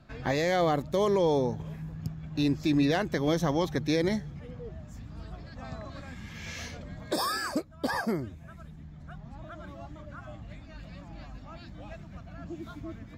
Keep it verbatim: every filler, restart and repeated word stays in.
Ahí llega Bartolo, intimidante con esa voz que tiene.